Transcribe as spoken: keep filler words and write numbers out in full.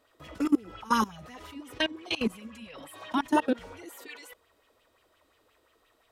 Ooh, ah, that feels amazing deals. On top of this food is